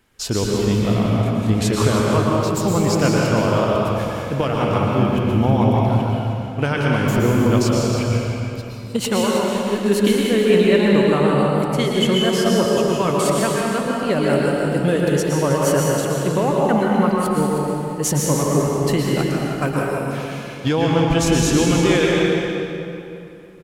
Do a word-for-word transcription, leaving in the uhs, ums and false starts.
Så då kring, kring sig själva, så får man istället höra att det bara handlar om utmaningar. Och det här kan man ju förundras över. Ja, du skriver i inledningen då bland annat: i tider som dessa återstår bara att skratta på eländet, vilket möjligtvis kan vara ett sätt att slå tillbaka mot maktspråk, desinformation och tvivelaktigt argument. Ja, men precis. Jo, men det